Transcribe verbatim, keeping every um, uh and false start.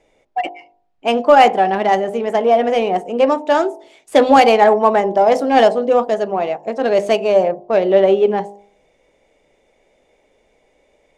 En Juego de Tronos, gracias. Sí, me salía, no me salía en inglés. En Game of Thrones se muere en algún momento. Es uno de los últimos que se muere. Esto es lo que sé que pues, lo leí en unas.